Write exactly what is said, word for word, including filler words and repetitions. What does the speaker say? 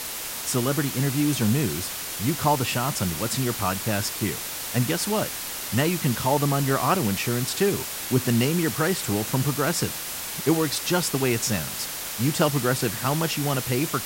Celebrity interviews or news, you call the shots on what's in your podcast queue. And guess what? Now you can call them on your auto insurance too, with the Name Your Price tool from Progressive. It works just the way it sounds. You tell Progressive how much you want to pay for